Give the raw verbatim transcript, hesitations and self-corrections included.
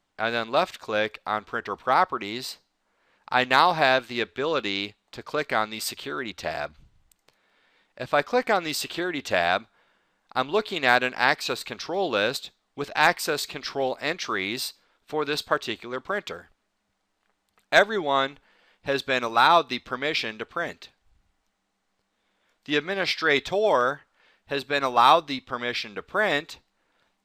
and then left click on printer properties, I now have the ability to click on the security tab. If I click on the security tab, I'm looking at an access control list with access control entries for this particular printer. Everyone has been allowed the permission to print. The administrator has been allowed the permission to print,